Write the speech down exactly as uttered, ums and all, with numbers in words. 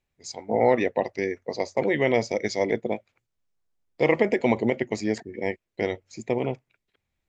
es amor y aparte, o sea, está muy buena esa, esa letra. De repente como que mete cosillas que, ay, pero sí está buena.